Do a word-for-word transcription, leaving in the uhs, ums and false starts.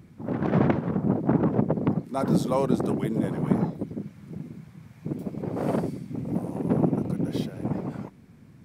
Not as loud as the wind anyway.